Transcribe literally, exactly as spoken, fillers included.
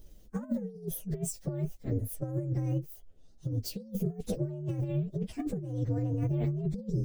All the leaves burst forth from the swollen buds, and the trees looked at one another and complimented one another on their beauty.